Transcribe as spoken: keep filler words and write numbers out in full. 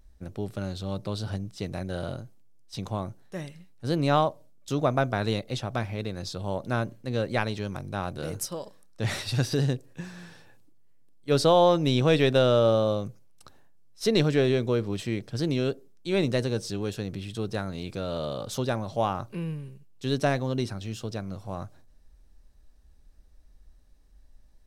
的部分的时候都是很简单的情况，对。可是你要主管扮白脸 H R 扮黑脸的时候，那那个压力就会蛮大的，没错，对，就是有时候你会觉得心里会觉得有点过意不去，可是你又因为你在这个职位，所以你必须做这样的一个说这样的话，嗯，就是站在工作立场去说这样的话。